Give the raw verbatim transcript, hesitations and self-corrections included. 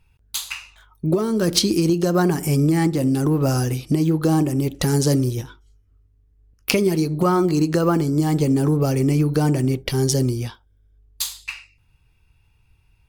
Ggwanga ki erigabana ennyanja Nalubaale ne Uganda ne Tanzania? Kenya ly'eggwanga erigabana ennyanja Nalubaale ne Uganda ne Tanzania.